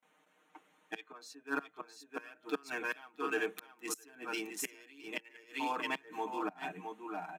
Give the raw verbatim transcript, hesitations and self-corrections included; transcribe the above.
È considerato un esperto nel campo delle partizioni di interi e forme modulari.